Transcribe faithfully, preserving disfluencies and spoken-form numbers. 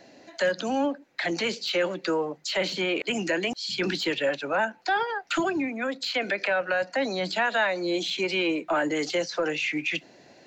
다도 간데 제우도 차시 링달링 심부지르와 다 총유유 쳔베가블라 다 예차라니 시리 알레제 소르 슈주